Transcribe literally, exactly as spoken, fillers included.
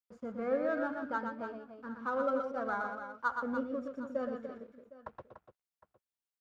Saverio Mercadante and Paolo Serrao at Benito's Conservatory.